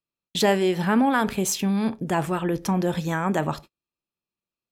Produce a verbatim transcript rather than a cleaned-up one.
J'avais vraiment l'impression d'avoir le temps de rien, d'avoir